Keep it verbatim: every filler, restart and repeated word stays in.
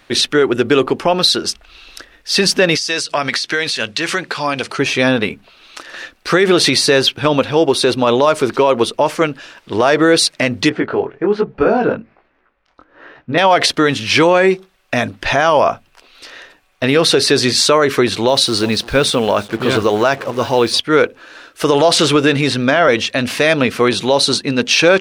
Spirit with the biblical promises. Since then, he says, I'm experiencing a different kind of Christianity. Previously, says Helmut Helbel says, my life with God was often laborious and difficult. It was a burden. Now I experience joy and power. And he also says he's sorry for his losses in his personal life because yeah. of the lack of the Holy Spirit, for the losses within his marriage and family, for his losses in the church